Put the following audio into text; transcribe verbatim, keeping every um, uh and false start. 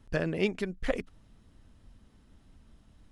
pen, ink, and paper.